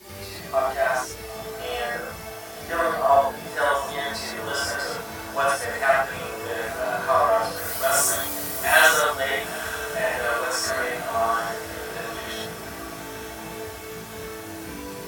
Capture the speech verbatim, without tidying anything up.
podcast, and giving all the details again to listen to what's been happening with uh, Colorado Springs Wrestling as of late, and uh, what's coming on in the future.